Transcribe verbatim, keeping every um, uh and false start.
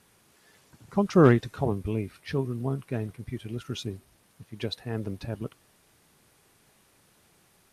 Contrary to common belief, children won't gain computer literacy if you just hand them tablet.